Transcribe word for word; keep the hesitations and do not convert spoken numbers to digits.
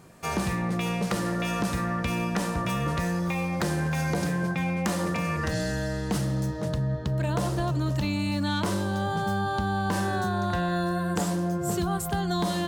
Правда внутри нас, все остальное